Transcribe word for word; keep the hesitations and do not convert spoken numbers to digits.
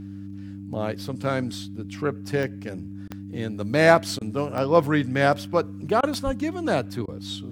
My sometimes the triptych and and the maps, and don't, I love reading maps, but God has not given that to us.